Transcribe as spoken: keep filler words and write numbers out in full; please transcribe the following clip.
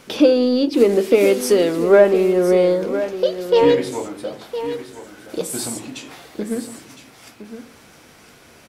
cage when the ferrets are running around. Hey, ferrets. Yes. Mm-hmm. Mm-hmm.